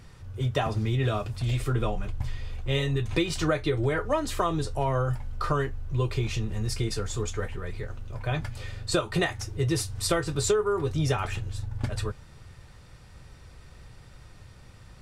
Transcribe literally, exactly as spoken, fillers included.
eight thousand made it up. It's easy for development. And the base directory of where it runs from is our current location, in this case our source directory right here, okay? So connect, it just starts up a server with these options. That's where